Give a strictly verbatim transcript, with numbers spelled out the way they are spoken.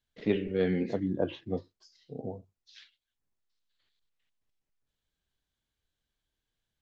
كتير من قبل الألفينات و-